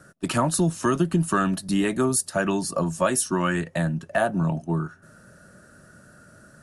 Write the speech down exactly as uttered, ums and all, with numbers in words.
The council further confirmed Diego's titles of Viceroy and Admiral were